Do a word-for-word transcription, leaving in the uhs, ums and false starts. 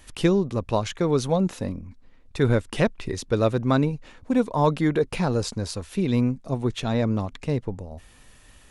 Killed Laploshka was one thing. To have kept his beloved money would have argued a callousness of feeling of which I am not capable.